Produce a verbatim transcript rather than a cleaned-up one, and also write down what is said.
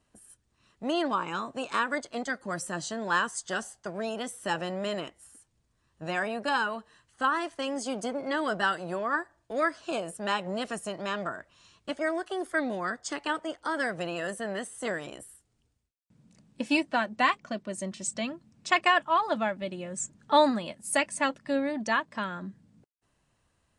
Meanwhile, the average intercourse session lasts just three to seven minutes. There you go, five things you didn't know about your or his magnificent member. If you're looking for more, check out the other videos in this series. If you thought that clip was interesting, check out all of our videos, only at sex health guru dot com.